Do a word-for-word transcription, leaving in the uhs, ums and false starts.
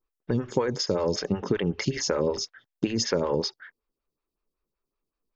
Lymphoid cells, including T cells, B cells,